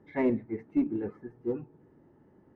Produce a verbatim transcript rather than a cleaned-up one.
trained vestibular system